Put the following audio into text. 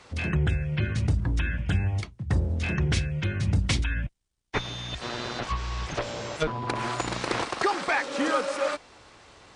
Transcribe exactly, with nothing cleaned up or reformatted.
Come back here, sir.